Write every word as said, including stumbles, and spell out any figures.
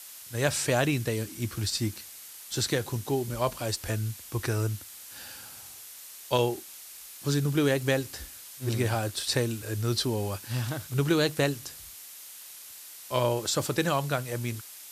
når jeg er færdig en dag i politik, så skal jeg kunne gå med oprejst pande på gaden. Og prøv at se, nu blev jeg ikke valgt, mm. hvilket jeg har et totalt nedtur over. Ja. Men nu blev jeg ikke valgt. Og så for den her omgang er min